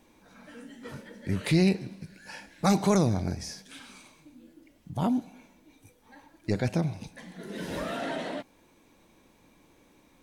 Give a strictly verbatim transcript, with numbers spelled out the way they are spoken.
Digo, ¿qué? Vamos, Córdoba, me dice. Vamos. Y acá estamos.